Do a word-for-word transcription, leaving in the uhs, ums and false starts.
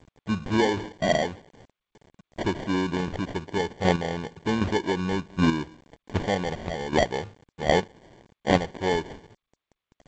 the just have pursued into success and on things that would make you perform at a higher level, right? And of course,